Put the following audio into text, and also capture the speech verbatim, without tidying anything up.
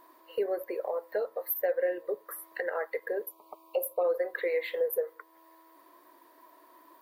He was the author of several books and articles espousing creationism.